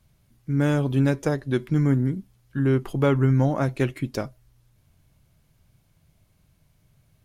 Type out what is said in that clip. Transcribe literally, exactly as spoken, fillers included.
Meurt d'une attaque de pneumonie le probablement à Calcutta.